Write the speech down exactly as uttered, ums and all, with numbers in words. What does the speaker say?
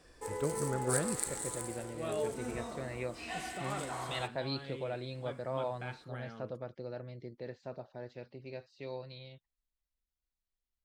I don't remember anything. Perché c'è bisogno di una certificazione? Io me la cavicchio con la lingua, però non sono mai stato particolarmente interessato a fare certificazioni.